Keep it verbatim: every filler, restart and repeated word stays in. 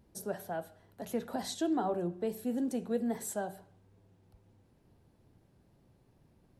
diwethaf, felly'r cwestiwn mawr yw beth fydd yn digwydd nesaf.